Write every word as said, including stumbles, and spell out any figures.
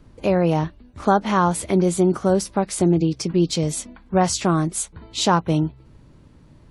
area, Clubhouse, and is in close proximity to beaches, restaurants, shopping,